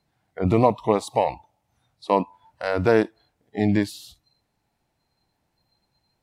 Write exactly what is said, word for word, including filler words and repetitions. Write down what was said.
uh, do not correspond. So uh, they, in this